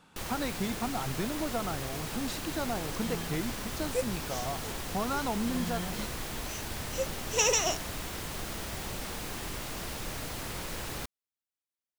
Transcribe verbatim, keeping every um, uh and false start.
판에 개입하면 안 되는 거잖아요. 형식이잖아요. 근데 개입했지 않습니까? 권한 없는 자.